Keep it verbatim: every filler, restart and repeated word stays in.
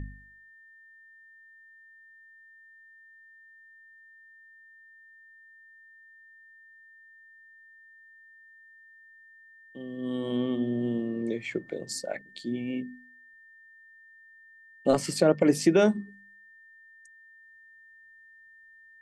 Hum, deixa eu pensar aqui. Nossa Senhora Aparecida.